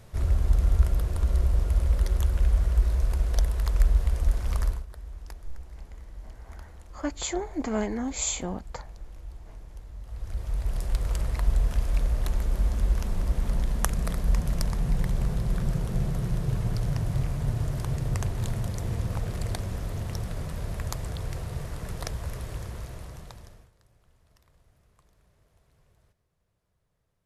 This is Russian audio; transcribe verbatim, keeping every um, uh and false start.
Хочу двойной счет.